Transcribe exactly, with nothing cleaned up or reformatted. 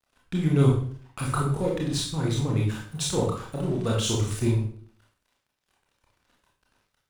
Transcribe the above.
Do you know, I've come quite to despise money and stock and all that sort of thing.